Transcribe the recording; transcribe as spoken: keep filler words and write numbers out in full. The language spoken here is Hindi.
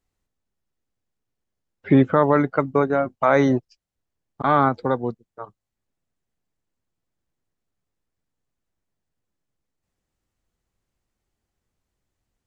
फीफा वर्ल्ड कप दो हजार बाईस। हाँ, थोड़ा बहुत देखता हूँ।